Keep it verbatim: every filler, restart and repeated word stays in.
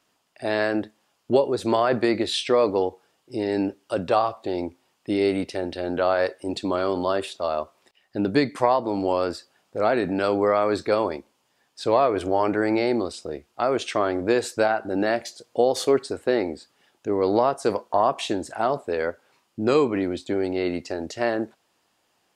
And what was my biggest struggle in adopting the eighty ten ten diet into my own lifestyle? And the big problem was that I didn't know where I was going. So I was wandering aimlessly. I was trying this, that, the next, all sorts of things. There were lots of options out there. Nobody was doing eighty ten ten.